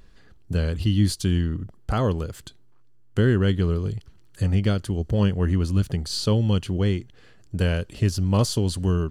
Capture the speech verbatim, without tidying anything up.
that he used to power lift very regularly. And he got to a point where he was lifting so much weight that his muscles were